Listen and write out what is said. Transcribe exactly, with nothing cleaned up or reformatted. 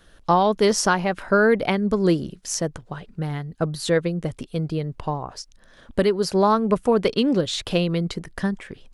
"All this I have heard and believe," said the white man, observing that the Indian paused. "But it was long before the English came into the country.